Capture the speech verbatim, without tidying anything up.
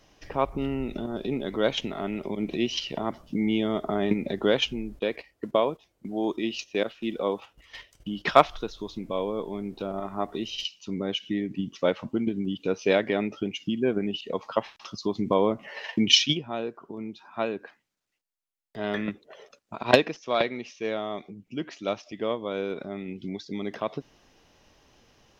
Karten äh, in Aggression an und ich habe mir ein Aggression-Deck gebaut, wo ich sehr viel auf die Kraftressourcen baue und da äh, habe ich zum Beispiel die zwei Verbündeten, die ich da sehr gern drin spiele, wenn ich auf Kraftressourcen baue, in She-Hulk und Hulk. Ähm, Hulk ist zwar eigentlich sehr glückslastiger, weil ähm, du musst immer eine Karte